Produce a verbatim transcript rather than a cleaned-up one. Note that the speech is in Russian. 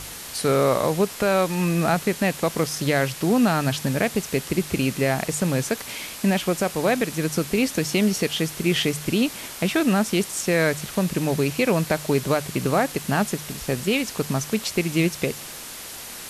Вот э, ответ на этот вопрос я жду на наш номера пять пять три три для смс-ок и наш WhatsApp и Viber девятьсот три сто семьдесят шестьдесят три шестьдесят три. А еще у нас есть телефон прямого эфира, он такой два три два пятнадцать пятьдесят девять, код Москвы четыреста девяносто пять.